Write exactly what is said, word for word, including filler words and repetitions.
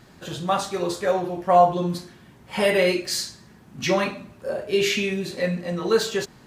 such as musculoskeletal problems, headaches, joint uh, issues, and, and the list just